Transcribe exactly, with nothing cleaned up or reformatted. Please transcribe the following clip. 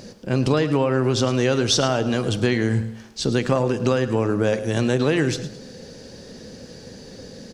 And Gladewater was on the other side, and it was bigger, so they called it Gladewater back then. They later